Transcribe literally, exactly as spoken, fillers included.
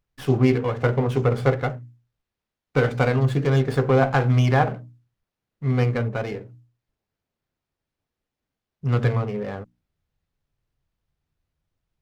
subir o estar como súper cerca, pero estar en un sitio en el que se pueda admirar me encantaría. No tengo ni idea.